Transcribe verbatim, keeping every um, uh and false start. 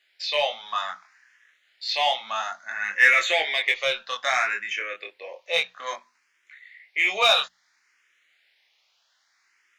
somma, somma, eh, è la somma che fa il totale, diceva Totò. Ecco, il welfare